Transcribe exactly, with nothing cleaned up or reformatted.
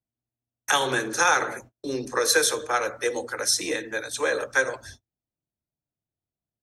aumentar un proceso para democracia en Venezuela, pero